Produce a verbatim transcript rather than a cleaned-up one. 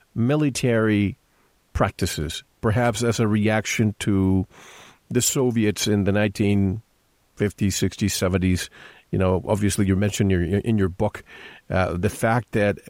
military practices, perhaps as a reaction to the Soviets in the nineteen fifties, sixties, seventies. You know, obviously you mentioned your, in your book uh, the fact that